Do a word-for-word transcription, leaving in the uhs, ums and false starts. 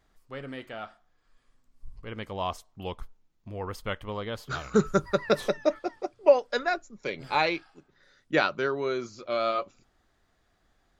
Way to make a way to make a loss look more respectable, I guess. I don't know. Well, and that's the thing. I, yeah, there was uh,